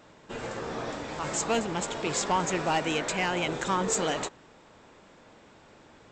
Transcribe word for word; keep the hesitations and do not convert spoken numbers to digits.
I suppose it must be sponsored by the Italian consulate.